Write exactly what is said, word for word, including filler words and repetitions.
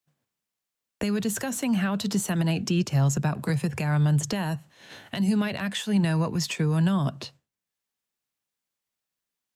They were discussing how to disseminate details about Griffith Garamund's death and who might actually know what was true or not.